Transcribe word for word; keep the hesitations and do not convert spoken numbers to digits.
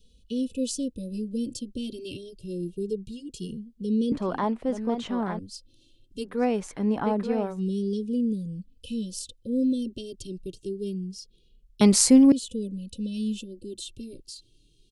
After supper, we went to bed in the alcove where the beauty, the mental and physical the charms, the grace and the ardor of my lovely nun cast all my bad temper to the winds, and soon restored me to my usual good spirits.